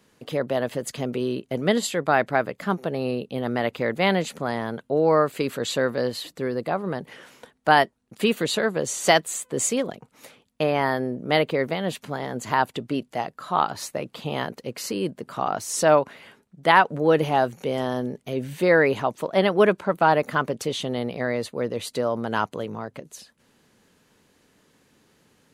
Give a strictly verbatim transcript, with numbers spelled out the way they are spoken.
care benefits can be administered by a private company in a Medicare Advantage plan or fee-for-service through the government. But fee-for-service sets the ceiling, and Medicare Advantage plans have to beat that cost. They can't exceed the cost. So that would have been a very helpful, and it would have provided competition in areas where there's still monopoly markets.